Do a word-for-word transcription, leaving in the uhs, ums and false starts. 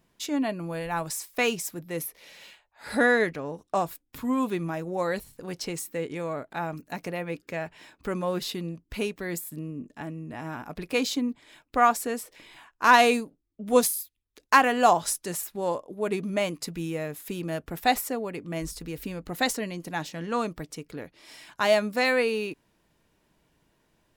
and when I was faced with this hurdle of proving my worth, which is that your um, academic uh, promotion papers and, and uh, application process, I was at a loss as what, what it meant to be a female professor, what it meant to be a female professor in international law in particular. I am very